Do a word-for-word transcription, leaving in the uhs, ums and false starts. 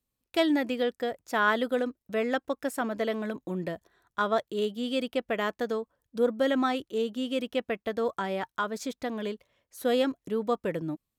Mikel നദികൾക്ക് ചാലുകളും വെള്ളപ്പൊക്ക സമതലങ്ങളും ഉണ്ട്, അവ ഏകീകരിക്കപ്പെടാത്തതോ ദുർബലമായി ഏകീകരിക്കപ്പെട്ടതോ ആയ അവശിഷ്ടങ്ങളിൽ സ്വയം രൂപപ്പെടുന്നു.